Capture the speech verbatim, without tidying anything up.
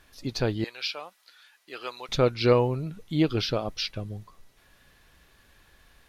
italienischer, ihre Mutter Joan irischer Abstammung.